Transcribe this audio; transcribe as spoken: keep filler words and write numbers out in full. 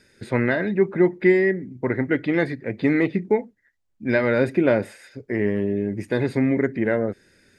Personal, yo creo que, por ejemplo, aquí en la ci- aquí en México, la verdad es que las eh, distancias son muy retiradas.